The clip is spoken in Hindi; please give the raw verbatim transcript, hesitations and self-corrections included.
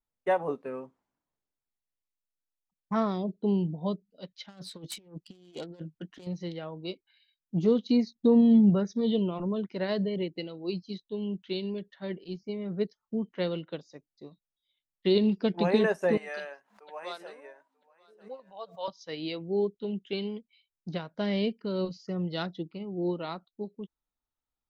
क्या बोलते हो? हाँ, तुम बहुत अच्छा सोचे हो कि अगर प ट्रेन से जाओगे, जो चीज़ तुम बस में जो नॉर्मल किराया दे रहे थे ना, वही चीज़ तुम ट्रेन में थर्ड एसी में विथ फूड ट्रैवल कर सकते हो। ट्रेन का वही टिकट ना तुम सही है, कहीं से तो वही कटवा लो, सही है। वो बहुत बहुत सही है। वो तुम ट्रेन जाता है एक, उससे हम जा चुके हैं, वो रात को कुछ